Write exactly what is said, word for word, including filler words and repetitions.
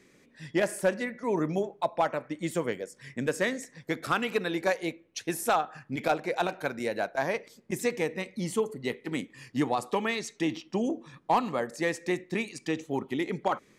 या surgery to remove a part of the oesophagus, in the sense कि खाने की नली का एक हिस्सा निकाल के अलग कर दिया जाता है, इसे कहते हैं इसोफेजेक्टमी। ये वास्तव में स्टेज टू ऑनवर्ड्स या स्टेज थ्री स्टेज फोर के लिए इंपॉर्टेंट